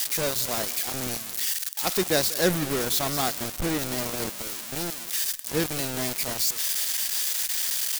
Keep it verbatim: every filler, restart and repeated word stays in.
Because, like, I mean, I think that's everywhere, so I'm not going to put it in L A, but me living in Lancaster,